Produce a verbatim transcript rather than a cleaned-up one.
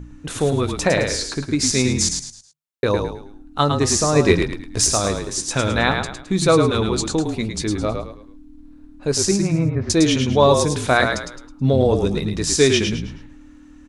form of test could be seen still undecided. Besides this turnout, whose owner was talking to her. Her seeming indecision was in fact more than indecision.